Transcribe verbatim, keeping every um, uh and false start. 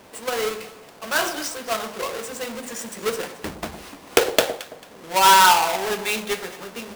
It's like, imagine just sleep on the floor. It's the same consistency. Listen. Wow, what a major difference. One thing